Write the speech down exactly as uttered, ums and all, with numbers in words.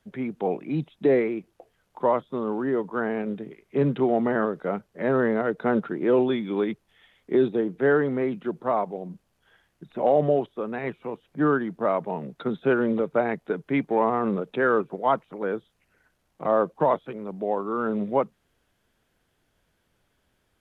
people each day crossing the Rio Grande into America, entering our country illegally, is a very major problem. It's almost a national security problem, considering the fact that people on the terrorist watch list are crossing the border, and what